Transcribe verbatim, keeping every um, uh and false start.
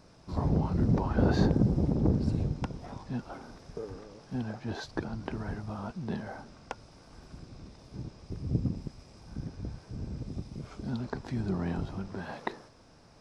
Or wandered by us. Yeah. And I've just gotten to right about there. And I could view the rams went back.